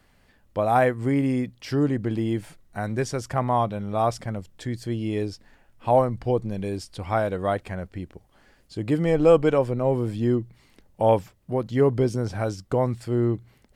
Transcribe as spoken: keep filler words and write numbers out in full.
But I really, truly believe, and this has come out in the last kind of two, three years, how important it is to hire the right kind of people. So give me a little bit of an overview of what your business has gone through